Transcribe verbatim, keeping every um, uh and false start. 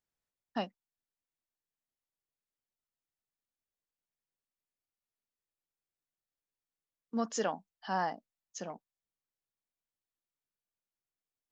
はい。もちろん。はい。もちろん。